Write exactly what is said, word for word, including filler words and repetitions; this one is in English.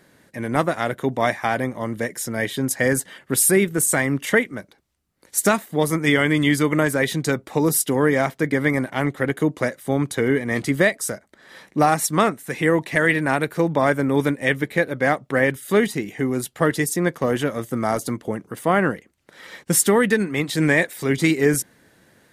And another article by Harding on vaccinations has received the same treatment. Stuff wasn't the only news organisation to pull a story after giving an uncritical platform to an anti-vaxxer. Last month, the Herald carried an article by the Northern Advocate about Brad Flutie, who was protesting the closure of the Marsden Point refinery. The story didn't mention that Flutie is